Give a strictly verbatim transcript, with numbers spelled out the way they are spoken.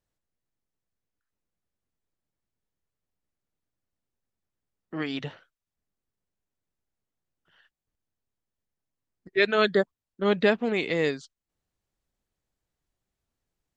Read. Yeah, no, it de no, it definitely is.